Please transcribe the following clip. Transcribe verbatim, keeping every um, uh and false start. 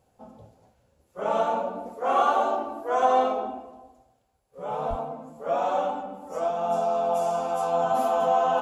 From, from, from, from, from, from.